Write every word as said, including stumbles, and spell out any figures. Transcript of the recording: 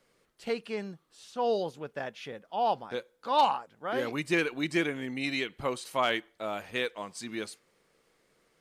taken souls with that shit. Oh my yeah. God, right? Yeah, we did we did an immediate post-fight uh, hit on C B S